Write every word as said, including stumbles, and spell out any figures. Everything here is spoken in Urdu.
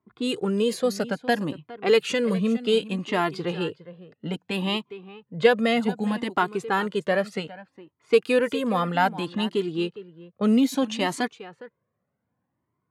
کی انیس سو ستتر میں الیکشن مہم کے انچارج رہے۔ لکھتے ہیں جب میں حکومت پاکستان کی طرف سے سیکیورٹی معاملات دیکھنے کے لیے انیس سو چھیاسٹھ